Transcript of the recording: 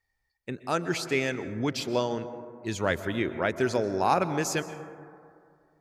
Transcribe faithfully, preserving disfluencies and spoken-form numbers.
and understand which loan is right for you, right? There's a lot of misinformation